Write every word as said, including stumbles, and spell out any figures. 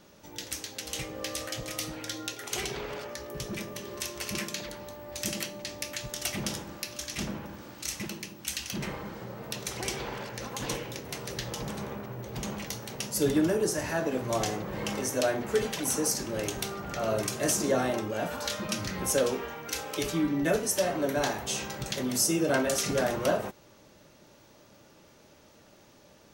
So you'll notice a habit of mine is that I'm pretty consistently um, S D I-ing left. And so if you notice that in the match and you see that I'm S D I-ing left,